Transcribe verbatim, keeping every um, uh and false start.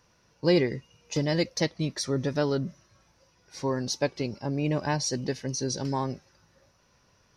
Later, genetic techniques were developed for inspecting amino acid differences among